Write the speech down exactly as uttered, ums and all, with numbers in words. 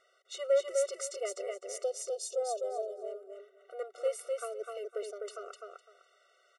She laid the sticks together, stuffed some straw in one of them, and then placed the pile of papers on top.